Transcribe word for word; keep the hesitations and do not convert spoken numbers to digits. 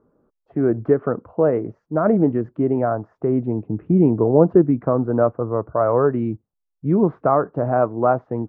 to a different place, not even just getting on stage and competing, but once it becomes enough of a priority, you will start to have less